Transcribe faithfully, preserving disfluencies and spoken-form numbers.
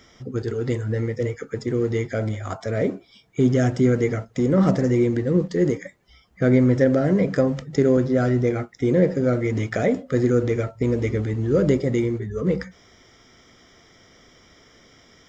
උපතිරෝධය එනවා. දැන් මෙතන එක ප්‍රතිරෝධ එකගේ හතරයි. ඒ જાතියව දෙකක් තියෙනවා. හතර දෙකෙන් බෙදමු උත්තරේ දෙකයි. ඒ වගේම මෙතන බලන්න එකම ප්‍රතිරෝධ જાති දෙකක් තියෙනවා. එකකගේ දෙකයි. ප්‍රතිරෝධ දෙකක් තියෙන දෙක බෙදුවා. දෙක දෙකෙන් බෙදුවම එකයි.